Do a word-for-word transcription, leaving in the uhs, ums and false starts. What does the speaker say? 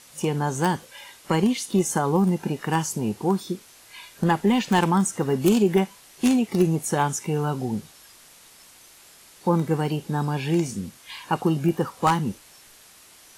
назад парижские салоны прекрасной эпохи, на пляж Нормандского берега или к Венецианской лагуне. Он говорит нам о жизни, о кульбитах памяти,